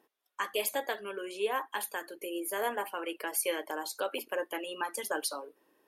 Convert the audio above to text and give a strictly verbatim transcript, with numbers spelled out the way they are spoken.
Aquesta tecnologia ha estat utilitzada en la fabricació de telescopis per obtenir imatges del Sol.